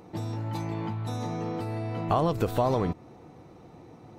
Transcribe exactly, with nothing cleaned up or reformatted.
All of the following